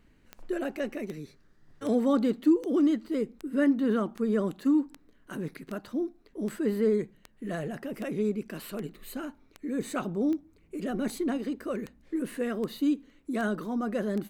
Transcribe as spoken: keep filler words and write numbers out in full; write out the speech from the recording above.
de la quincaillerie. On vendait tout, on était vingt-deux employés en tout, avec les patrons. On faisait la, la quincaillerie, les cassoles et tout ça, le charbon et la machine agricole. Le fer aussi, il y a un grand magasin de